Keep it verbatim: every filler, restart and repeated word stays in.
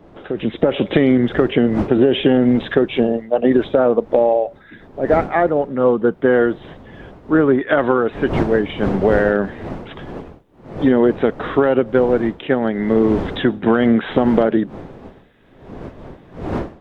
coaching special teams, coaching positions, coaching on either side of the ball. Like, I, I don't know that there's really ever a situation where, you know, it's a credibility-killing move to bring somebody